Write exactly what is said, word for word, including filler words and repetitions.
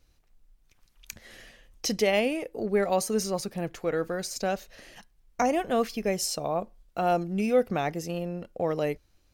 Today, we're also, this is also kind of Twitterverse stuff. I don't know if you guys saw, um, New York Magazine or like